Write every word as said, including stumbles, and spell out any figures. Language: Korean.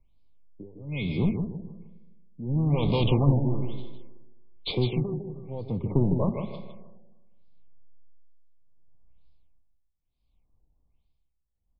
여행이요? 몰라, 나 저번에 제주도 갔던 그쪽인가?